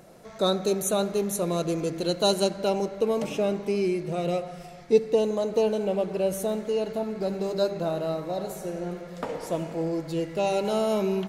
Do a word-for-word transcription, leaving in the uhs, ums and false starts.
कांतिम शांतिम समाधिम वित्रता जगतम उत्तमम शांति धारा इत्यन मंत्रण नवग्रह शांति अर्थम गंधोदक धारा वर्षणम संपूज्य का नाम